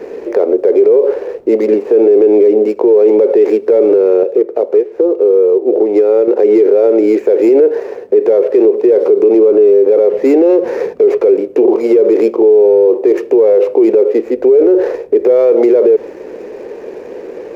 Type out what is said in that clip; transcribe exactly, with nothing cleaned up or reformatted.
Eta gero, ibilitzen hemen gaindiko hainbat erritan uh, apez, uh, Urruñan, Aierran, Iezagin, eta azken urteak Donibane Garazin, Euskal Liturgia berriko testua asko idatzi zituen, eta mila ber...